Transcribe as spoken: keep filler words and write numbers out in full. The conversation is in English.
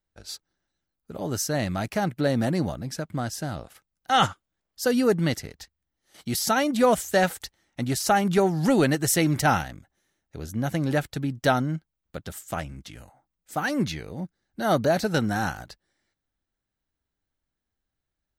But all the same, I can't blame anyone except myself. Ah, so you admit it. You signed your theft, and you signed your ruin at the same time. There was nothing left to be done but to find you. Find you? No, better than that.